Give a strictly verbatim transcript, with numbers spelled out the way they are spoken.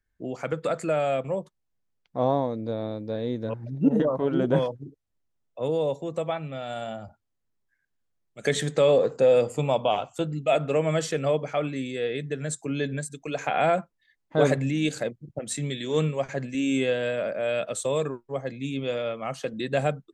وحبيبته قاتله مراته. اه، ده ده ايه ده؟ هو كل ده؟ اخوه هو واخوه طبعا ما ما كانش في تو- توافق مع بعض. فضل بقى الدراما ماشيه ان هو بيحاول ي- يدي الناس، كل الناس دي كل حقها. حلو. واحد ليه خ- خمسين مليون، واحد ليه آه، آه، اثار، واحد ليه آه، معرفش قد ايه ذهب.